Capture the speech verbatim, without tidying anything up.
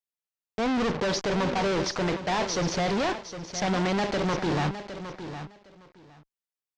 Un grup dels termoparells connectats en sèrie s'anomena termopila.